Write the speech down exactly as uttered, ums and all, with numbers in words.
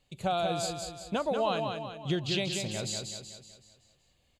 Because, number one, you're jinxing us.